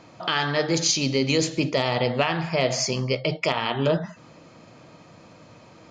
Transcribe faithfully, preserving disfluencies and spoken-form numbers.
Anna decide di ospitare Van Helsing e Carl